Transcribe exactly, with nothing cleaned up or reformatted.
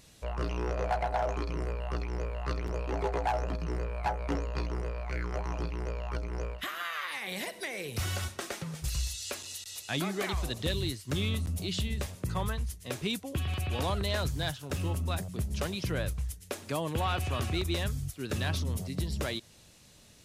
Hey, hit me! Are you ready for the deadliest news, issues, comments and people? Well, on now is National Talk Black with Trendy Trev, going live from B B M through the National Indigenous Radio.